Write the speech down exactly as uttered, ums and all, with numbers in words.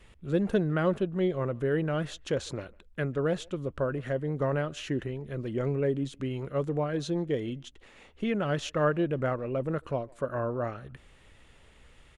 Linton mounted me on a very nice chestnut, and the rest of the party having gone out shooting, and the young ladies being otherwise engaged, he and I started about eleven o'clock for our ride.